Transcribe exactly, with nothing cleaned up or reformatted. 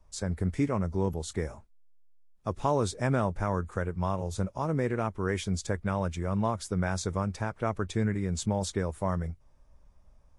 and compete on a global scale. Apollo's M L-powered credit models and automated operations technology unlocks the massive untapped opportunity in small-scale farming.